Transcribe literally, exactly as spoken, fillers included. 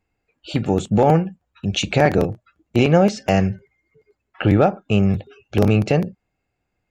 He was born in Chicago, Illinois and grew up in Bloomington,